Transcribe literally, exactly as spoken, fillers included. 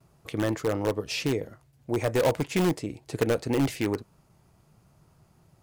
documentary on Robert Scheer, we had the opportunity to conduct an interview with